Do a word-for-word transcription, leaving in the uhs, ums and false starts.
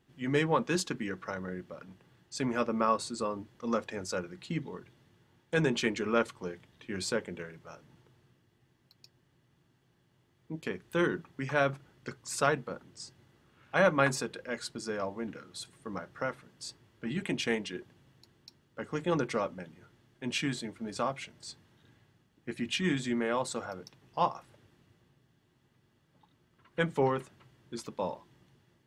You may want this to be your primary button, seeing how the mouse is on the left-hand side of the keyboard, and then change your left click to your secondary button. Okay, third, we have the side buttons. I have mine set to Expose all windows for my preference, but you can change it by clicking on the drop menu and choosing from these options. If you choose, you may also have it off. And fourth is the ball.